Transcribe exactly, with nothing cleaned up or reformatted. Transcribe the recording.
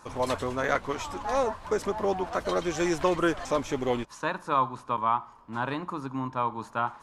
Zachowana pełna jakość, no powiedzmy produkt tak naprawdę, że jest dobry, sam się broni. W sercu Augustowa, na rynku Zygmunta Augusta,